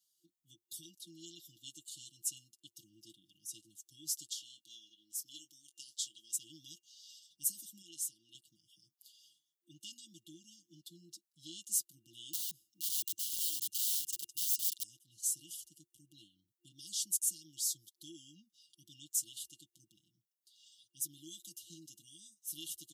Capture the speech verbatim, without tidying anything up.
die kontinuierlich und wiederkehrend sind, in die Runde rühren. Also irgendwie auf Post-it schreiben oder ins Miroboard touchen oder was auch immer. Also einfach mal eine Sammlung machen. Und dann gehen wir durch und tun jedes Problem, was ist eigentlich das richtige Problem? Weil meistens sehen wir das Symptom, aber nicht das richtige Problem. Also wir schauen hinten dran, das richtige